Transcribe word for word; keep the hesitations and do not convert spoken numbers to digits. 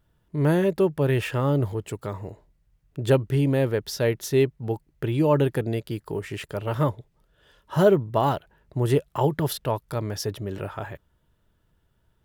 मैं तो परेशान हो चुका हूँ। जब भी मैं वेबसाइट से बुक प्री ऑर्डर करने की कोशिश कर रहा हूँ, हर बार मुझे आउट ऑफ़ स्टॉक का मैसेज मिल रहा है।